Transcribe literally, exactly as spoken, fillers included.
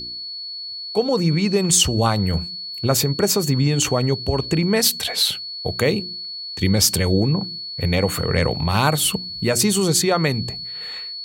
¿Cómo dividen su año? Las empresas dividen su año por trimestres, ¿ok? Trimestre uno, enero, febrero, marzo y así sucesivamente.